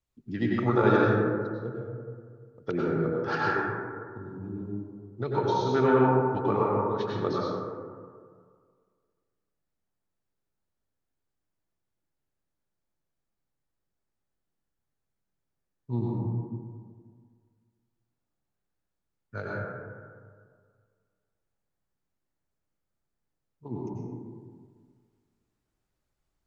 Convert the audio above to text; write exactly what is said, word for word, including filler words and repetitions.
リビックも大事ですね。当たり前だった。うん、なんかおすすめのボカロの人います？うん。はい。うん。